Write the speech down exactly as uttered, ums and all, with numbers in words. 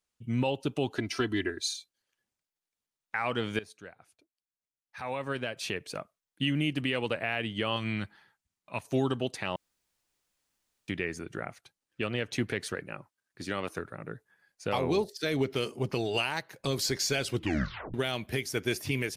multiple contributors out of this draft, however that shapes up. You need to be able to add young, affordable talent two days of the draft. You only have two picks right now because you don't have a third rounder. So I will say with the with the lack of success with the round picks that this team has